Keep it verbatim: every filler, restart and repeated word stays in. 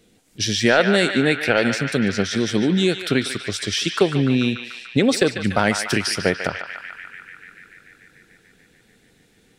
že žiadnej inej krajine som to nezažil, že ľudia, ktorí sú proste šikovní, nemusia byť majstri sveta.